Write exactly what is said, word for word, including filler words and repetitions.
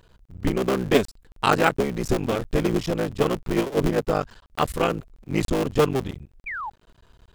বিনোদন ডেস্ক, আজ আটই ডিসেম্বর টেলিভিশনের জনপ্রিয় অভিনেতা আফরান নিসোর জন্মদিন।